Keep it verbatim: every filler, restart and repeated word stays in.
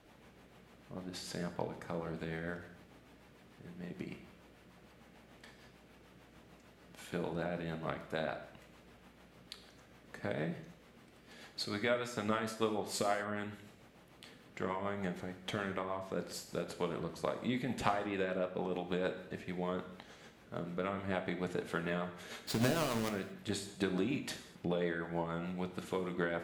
I'll just sample a color there and maybe fill that in like that. Okay, so we got us a nice little siren drawing. If I turn it off, that's that's what it looks like. You can tidy that up a little bit if you want, um, but I'm happy with it for now. So now I want to just delete layer one with the photograph